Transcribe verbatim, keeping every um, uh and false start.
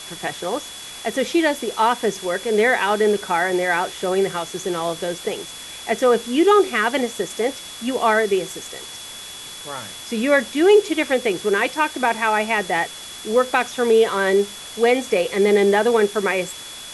professionals. And so she does the office work, and they're out in the car, and they're out showing the houses and all of those things. And so if you don't have an assistant, you are the assistant. Right. So you are doing two different things. When I talked about how I had that workbox for me on Wednesday and then another one for my